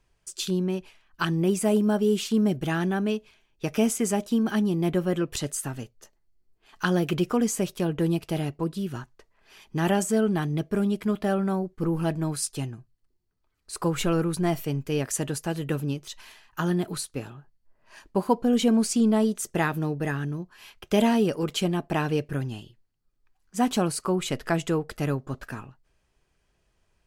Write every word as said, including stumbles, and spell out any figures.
čími a nejzajímavějšími bránami, jaké si zatím ani nedovedl představit. Ale kdykoliv se chtěl do některé podívat, narazil na neproniknutelnou průhlednou stěnu. Zkoušel různé finty, jak se dostat dovnitř, ale neuspěl. Pochopil, že musí najít správnou bránu, která je určena právě pro něj. Začal zkoušet každou, kterou potkal.